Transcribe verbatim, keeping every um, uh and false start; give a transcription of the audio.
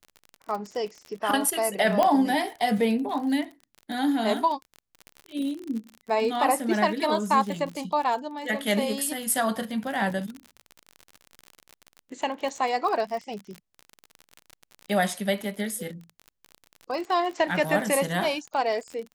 Round six, que tá Round uma six febre é agora bom, também. né? É bem bom, né? Aham. É bom. Sim. Vai, Nossa, parece que disseram que ia lançar a terceira temporada, mas Já eu não quero sei. que saísse a outra temporada, viu? Disseram que ia sair agora, recente. Eu acho que vai ter a terceira. Pois é, disseram que a Agora, terceira é esse será? mês, parece.